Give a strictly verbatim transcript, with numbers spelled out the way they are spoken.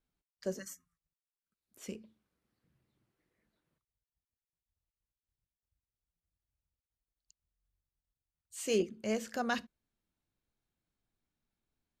Entonces, sí. Sí, es ca- más,